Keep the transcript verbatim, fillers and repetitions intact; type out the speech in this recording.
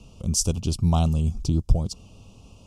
instead of just mindly to your points.